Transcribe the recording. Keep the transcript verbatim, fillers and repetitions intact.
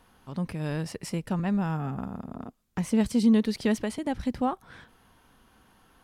Alors donc euh, c'est, c'est quand même euh, assez vertigineux tout ce qui va se passer d'après toi ?